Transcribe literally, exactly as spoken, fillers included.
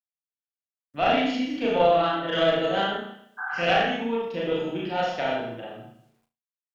ولی چیزی که واقعا ارائه دادن ترندی بود که به خوبی کسب کرده بودن.